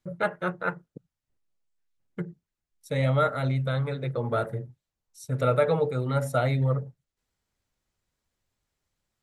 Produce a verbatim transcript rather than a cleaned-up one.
Se llama Alita Ángel de Combate. Se trata como que de una cyborg